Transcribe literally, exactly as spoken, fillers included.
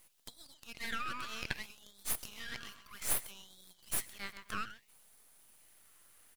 ti erode ai istiani in queste, in questa diretta?